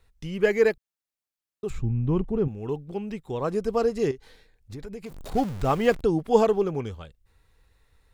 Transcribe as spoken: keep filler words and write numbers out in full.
টি ব্যাগের একটা এত সুন্দর করে মোড়কবন্দী করা যেতে পারে যে, যেটা দেখে খুব দামি একটা উপহার বলে মনে হয়।